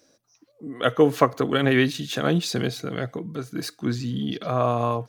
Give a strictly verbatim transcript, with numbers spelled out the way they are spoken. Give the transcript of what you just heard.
jako fakt to bude největší challenge, si myslím, jako bez diskuzí a